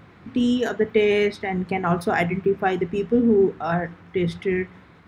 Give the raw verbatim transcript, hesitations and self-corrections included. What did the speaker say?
of the test and can also identify the people who are tested